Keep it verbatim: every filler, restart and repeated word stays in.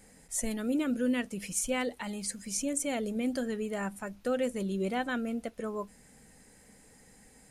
Se denomina hambruna artificial a la insuficiencia de alimentos debida a factores deliberadamente provocados.